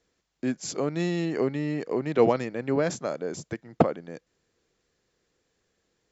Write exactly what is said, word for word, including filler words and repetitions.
It's only only only the one in N U S lah that's taking part in it.